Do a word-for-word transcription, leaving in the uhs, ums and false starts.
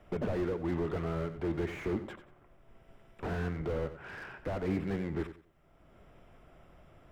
the day that we were going to do this shoot, and uh, that evening before